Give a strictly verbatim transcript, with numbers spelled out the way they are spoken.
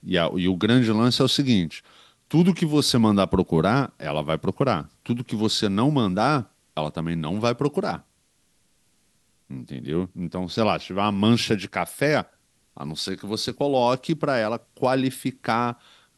E, a, e o grande lance é o seguinte, tudo que você mandar procurar, ela vai procurar. Tudo que você não mandar, ela também não vai procurar. Entendeu? Então, sei lá, se tiver uma mancha de café, a não ser que você coloque para ela qualificar